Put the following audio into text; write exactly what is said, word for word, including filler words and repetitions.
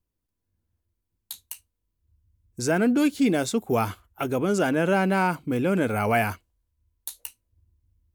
Zanen doki na sukuwa a gaban zanen rana mai launin rawaya.